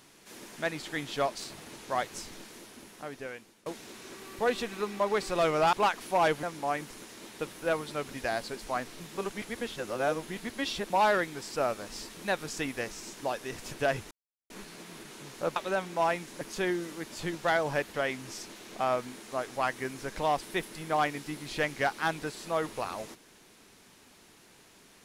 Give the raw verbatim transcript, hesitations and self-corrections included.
Many screenshots. Right. How are we doing? Oh, probably should have done my whistle over that. Black five. Never mind. The, there was nobody there, so it's fine. They'll be admiring the service. Never see this like this today. Uh, but never mind. Two with two railhead trains, um, like wagons, a class fifty-nine in Divyshenka, and a snowplow.